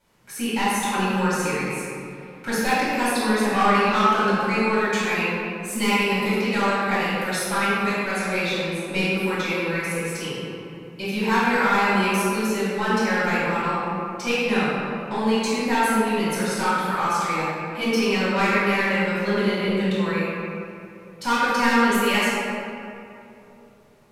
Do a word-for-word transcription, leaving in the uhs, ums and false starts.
See S twenty-four series. Prospective customers have already hopped on the pre-order train, snagging a fifty dollars credit for Spine Quick reservations made before January sixteenth. If you have your eye on the exclusive one terabyte model, take note, only two thousand units are stocked for Austria, hinting at a wider narrative of limited inventory. Talk of town is the S